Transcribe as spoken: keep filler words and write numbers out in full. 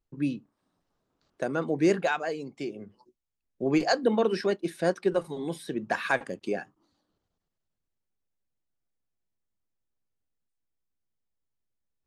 بيه. تمام، وبيرجع بقى ينتقم، وبيقدم برضو شوية إفيهات كده في النص بتضحكك يعني.